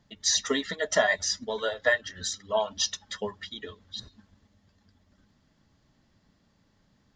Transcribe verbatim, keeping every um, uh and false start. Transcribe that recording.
strafing attacks while the Avengers launched torpedoes.